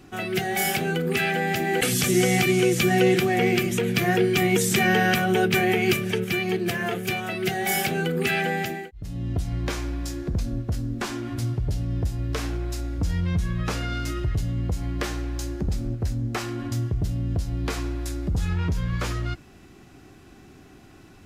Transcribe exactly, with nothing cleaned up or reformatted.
Cities laid waste and they celebrate, freed now from their grave.